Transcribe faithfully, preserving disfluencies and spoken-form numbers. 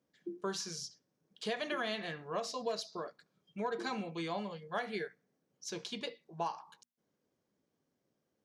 versus Kevin Durant and Russell Westbrook. More to come will be only right here, so keep it locked.